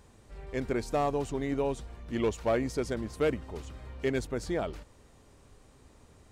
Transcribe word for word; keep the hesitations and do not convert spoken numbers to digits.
entre Estados Unidos y los países hemisféricos, en especial